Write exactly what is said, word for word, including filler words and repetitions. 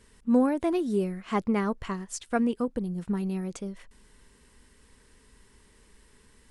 More than a year had now passed from the opening of my narrative.